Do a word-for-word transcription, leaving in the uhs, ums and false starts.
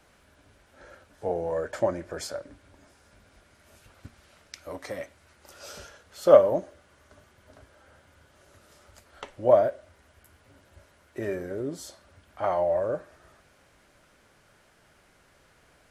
or twenty percent. Okay, so what is our